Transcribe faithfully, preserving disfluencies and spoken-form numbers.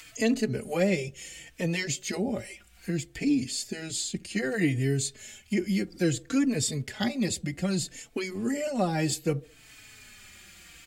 intimate way, and there's joy, there's peace, there's security, there's you, you, there's goodness and kindness, because we realize the